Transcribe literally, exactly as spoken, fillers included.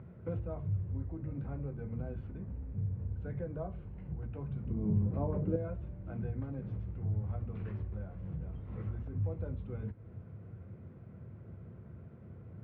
First half, we couldn't handle them nicely. Second half, we talked to our players and they managed to handle those players. Yeah. Because it's important to